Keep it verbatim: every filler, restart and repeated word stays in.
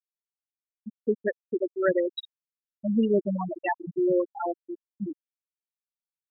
to the British, and he was the one that got the deal with Alexis.